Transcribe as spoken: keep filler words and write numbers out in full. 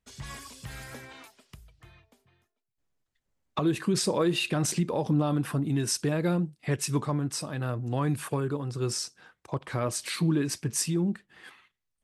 Hallo, ich grüße euch ganz lieb auch im Namen von Ines Berger. Herzlich willkommen zu einer neuen Folge unseres Podcasts Schule ist Beziehung.